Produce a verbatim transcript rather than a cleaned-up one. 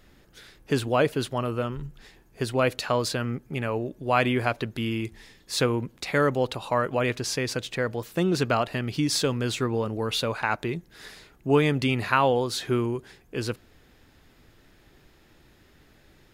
His wife is one of them. His wife tells him, you know, why do you have to be so terrible to heart? Why do you have to say such terrible things about him? He's so miserable and we're so happy. William Dean Howells, who is a